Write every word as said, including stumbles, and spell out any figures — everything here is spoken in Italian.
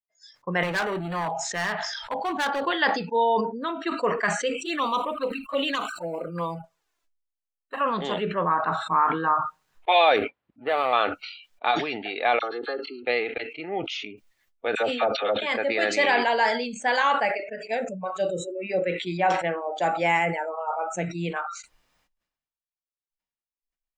come regalo di nozze, ho comprato quella tipo non più col cassettino ma proprio piccolina a forno, però non mm. sono riprovata a farla. Poi andiamo avanti. Ah, quindi allora i pettinucci, poi sì, ho fatto la niente, poi c'era di... la, la, l'insalata che praticamente ho mangiato solo io perché gli altri erano già pieni, avevano la panzachina.